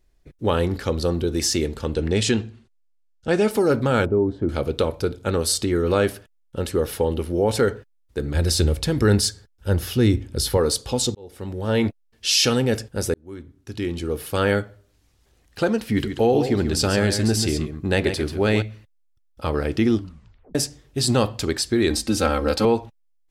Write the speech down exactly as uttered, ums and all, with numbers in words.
Wine comes under the same condemnation. I therefore admire those who have adopted an austere life and who are fond of water, the medicine of temperance, and flee as far as possible from wine, shunning it as they would the danger of fire. Clement viewed all human desires in the same negative way. Our ideal is, is not to experience desire at all.